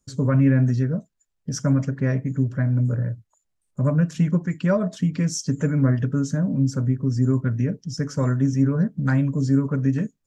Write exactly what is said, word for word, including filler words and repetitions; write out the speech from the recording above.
इसको वन ही रहने दीजिएगा। इसका मतलब क्या है कि टू प्राइम नंबर है। अब हमने थ्री को पिक किया और थ्री के जितने भी मल्टीपल्स हैं उन सभी को जीरो कर दिया, तो सिक्स ऑलरेडी जीरो है, नाइन को जीरो कर दीजिए,